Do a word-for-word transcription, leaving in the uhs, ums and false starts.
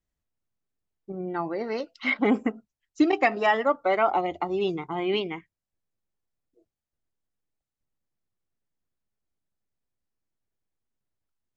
No, bebé. Sí me cambié algo, pero a ver, adivina, adivina.